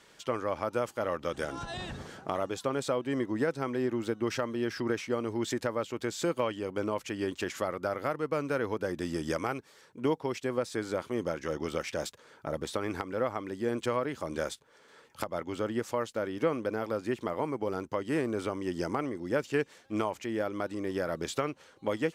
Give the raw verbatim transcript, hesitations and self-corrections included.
عربستان را هدف قرار دادند. عربستان سعودی میگوید حمله روز دوشنبه شورشیان حوثی توسط سه قایق به ناوچه این کشور در غرب بندر حدیده یمن دو کشته و سه زخمی بر جای گذاشته است. عربستان این حمله را حمله انتحاری خوانده است. خبرگزاری فارس در ایران به نقل از یک مقام بلندپایه نظامی یمن میگوید که ناوچه المدینه عربستان با یک